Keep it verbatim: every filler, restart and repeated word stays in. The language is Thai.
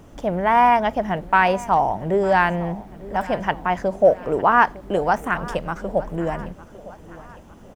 เข็มแรกแล้วเข็มถัดไปสองเดือนแล้วเข็มถัดไปคือหกหรือว่าหรือว่าสามเข็มมาคือหกเดือน